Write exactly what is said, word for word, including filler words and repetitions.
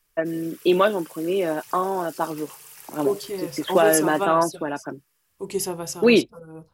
Euh, et moi, j'en prenais euh, un par jour. Vraiment. Okay. C'était soit en fait, le matin, va, soit l'après-midi. Ok, ça va, ça oui. reste... Euh...